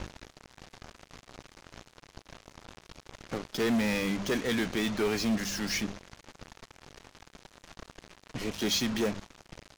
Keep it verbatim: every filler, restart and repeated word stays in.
Ok, mais quel est le pays d'origine du sushi? Réfléchis bien.